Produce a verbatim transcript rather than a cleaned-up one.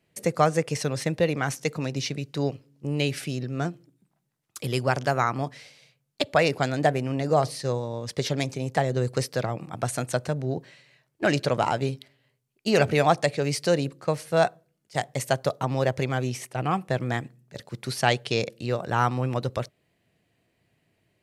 queste cose che sono sempre rimaste, come dicevi tu, nei film e le guardavamo, e poi quando andavi in un negozio, specialmente in Italia dove questo era un, abbastanza tabù, non li trovavi. Io la prima volta che ho visto Ribkoff, cioè, è stato amore a prima vista, no? Per me, per cui tu sai che io la amo in modo particolare.